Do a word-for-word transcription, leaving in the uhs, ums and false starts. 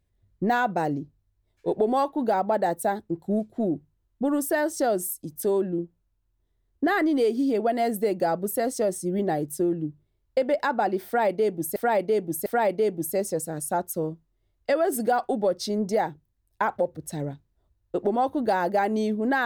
N'abalị, okpomọkụ ga-agbadata nke ukwuu bụrụ Celsius itoolu. Naanị n'ehihie Wenesde ga-abụ Celsius iri na itoolu, ebe abalị Fraịde bụ Fraịde bụ Fraịde bụ Celsius asatọ. Ewezuga ụbọchị ndị a akpọpụtara, okpomọkụ ga-aga n'ihu na